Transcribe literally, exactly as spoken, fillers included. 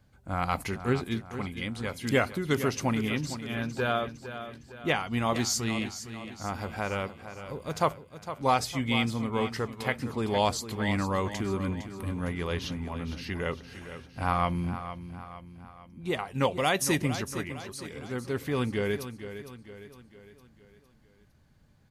Uh, after, uh, after twenty games, yeah, through, yeah, through their yeah, first twenty games, twenty and, and uh, uh, yeah, I mean, obviously, uh, have had a, a, a tough, a tough last few games on the road trip. Technically, lost three in a row, two of them in, in regulation, one in the shootout. Um, yeah, no, but I'd say things are pretty. They're they're feeling good. It's